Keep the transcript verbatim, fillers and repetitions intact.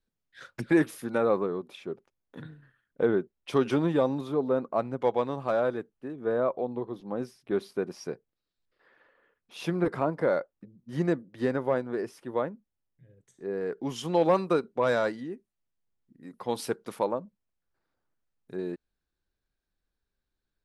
Direkt final adayı o tişört. Evet. Çocuğunu yalnız yollayan anne babanın hayal ettiği veya on dokuz Mayıs gösterisi. Şimdi kanka yine yeni Vine ve eski Vine. Evet. Ee, uzun olan da bayağı iyi. Ee, Konsepti falan. Ee,